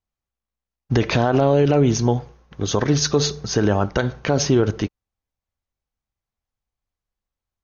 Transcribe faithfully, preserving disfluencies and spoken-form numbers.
De cada lado del abismo, los riscos se levantan casi verticalmente.